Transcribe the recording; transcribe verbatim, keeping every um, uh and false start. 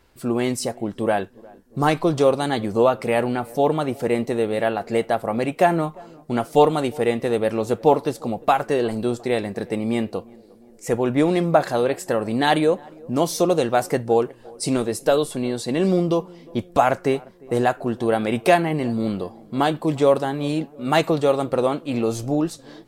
influencia cultural. Michael Jordan ayudó a crear una forma diferente de ver al atleta afroamericano, una forma diferente de ver los deportes como parte de la industria del entretenimiento. Se volvió un embajador extraordinario, no solo del básquetbol, sino de Estados Unidos en el mundo y parte de la cultura americana en el mundo. Michael Jordan y Michael Jordan, perdón, y los Bulls